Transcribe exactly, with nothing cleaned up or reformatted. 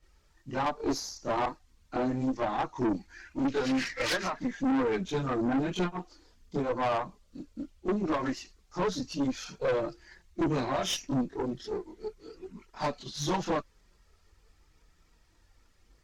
gab es da ein Vakuum. Und ein relativ neuer General Manager, der war unglaublich positiv äh, überrascht und, und äh, hat sofort